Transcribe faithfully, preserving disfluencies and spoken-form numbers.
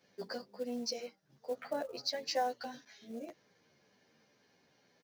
kuri njye kuko icyo nshaka ni